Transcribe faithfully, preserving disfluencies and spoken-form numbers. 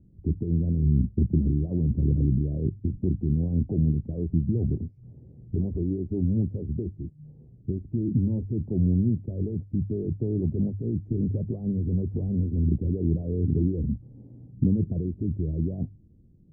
que tengan en popularidad o en favorabilidad es porque no han comunicado sus logros. Hemos oído eso muchas veces. Es que no se comunica el éxito de todo lo que hemos hecho en cuatro años, en ocho años, en lo que haya durado el gobierno. No me parece que haya